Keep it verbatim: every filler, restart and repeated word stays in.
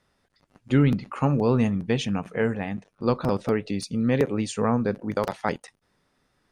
During the Cromwellian invasion of Ireland, local authorities immediately surrounded without a fight.